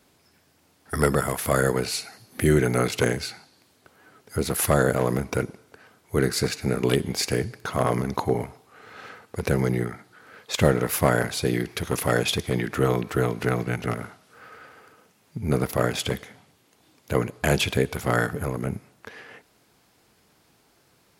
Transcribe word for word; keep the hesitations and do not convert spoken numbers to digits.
Remember how fire was viewed in those days. There was a fire element that would exist in a latent state, calm and cool. But then when you started a fire, say you took a fire stick and you drilled, drilled, drilled into a, another fire stick, that would agitate the fire element.